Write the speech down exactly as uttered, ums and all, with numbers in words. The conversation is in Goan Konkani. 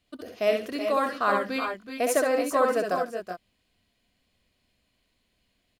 हेल्थ रिकॉर्ड, हार्टबीट हे सगळे रिकॉर्ड जाता.